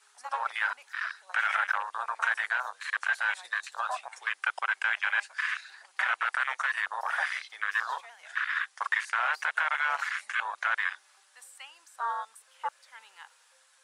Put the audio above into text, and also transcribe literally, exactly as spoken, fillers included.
Todavía, pero el recaudo nunca ha llegado. Siempre se ha financiado cincuenta, cuarenta billones, que la plata nunca llegó y no llegó porque está esta carga tributaria.